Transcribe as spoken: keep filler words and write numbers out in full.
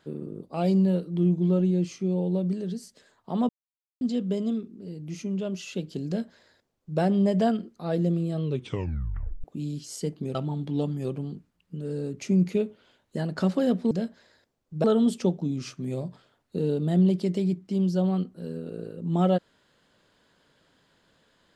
e, aynı duyguları yaşıyor olabiliriz. Ama bence benim e, düşüncem şu şekilde. Ben neden ailemin yanında çok iyi hissetmiyorum, zaman bulamıyorum. E, çünkü yani kafa yapıda Bağlarımız çok uyuşmuyor. E, memlekete gittiğim zaman e, Maraş